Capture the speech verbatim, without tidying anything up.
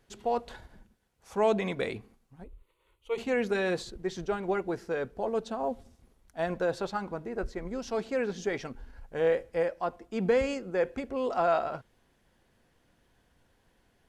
spot fraud in eBay, right? So here is this, this is joint work with uh, Polo Chow and uh, Shashank Pandit at C M U. So here is the situation. Uh, uh, at eBay, the people uh,